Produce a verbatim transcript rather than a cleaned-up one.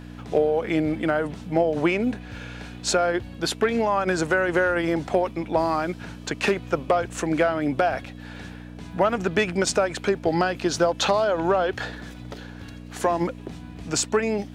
or in, you know, more wind. So the spring line is a very, very important line to keep the boat from going back. One of the big mistakes people make is they'll tie a rope from the spring